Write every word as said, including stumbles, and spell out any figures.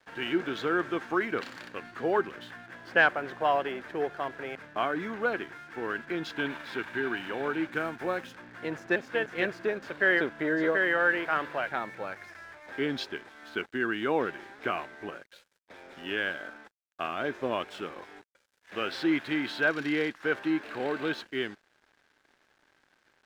Do you deserve the freedom of cordless? Snap-on's a quality tool company. Are you ready for an instant superiority complex? Instant, instant, instant superior, superior, superiority complex. complex. Instant superiority complex. Yeah, I thought so. The C T seventy-eight fifty cordless Im...